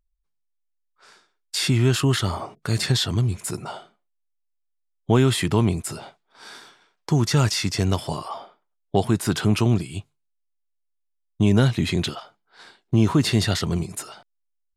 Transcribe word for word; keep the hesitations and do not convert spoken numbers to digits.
契约书上该签什么名字呢？我有许多名字，度假期间的话，我会自称钟离。你呢，旅行者？你会签下什么名字？